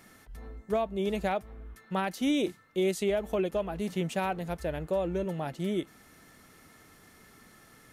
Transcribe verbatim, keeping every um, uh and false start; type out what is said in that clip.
รอบนี้นะครับมาที่เอเชียคนเลยก็มาที่ทีมชาตินะครับจากนั้นก็เลื่อนลงมาที่